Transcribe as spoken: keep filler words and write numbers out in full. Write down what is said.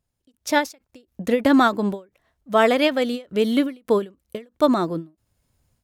ഇച്ഛാശക്തി ദൃഢമാകുമ്പോൾ വളരെ വലിയ വെല്ലുവിളി പോലും എളുപ്പമാകുന്നു.